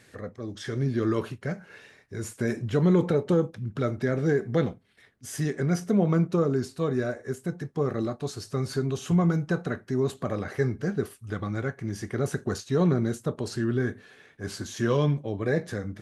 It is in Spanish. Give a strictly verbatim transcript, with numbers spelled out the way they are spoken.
reproducción ideológica, este, yo me lo trato de plantear de, bueno, si en este momento de la historia este tipo de relatos están siendo sumamente atractivos para la gente, de, de manera que ni siquiera se cuestionan esta posible escisión o brecha entre